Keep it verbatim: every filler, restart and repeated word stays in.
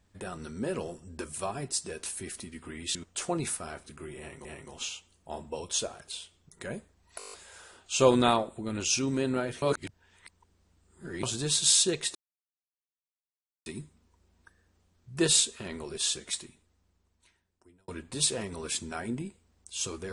down the middle divides that fifty degrees to twenty-five degree angles on both sides. Okay? So now we're going to zoom in right here. So this is sixty. This angle is sixty. We know that this angle is ninety, so there